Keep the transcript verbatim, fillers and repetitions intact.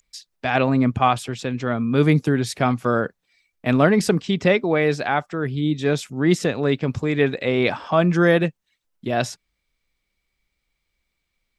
battling imposter syndrome, moving through discomfort, and learning some key takeaways after he just recently completed a hundred, yes,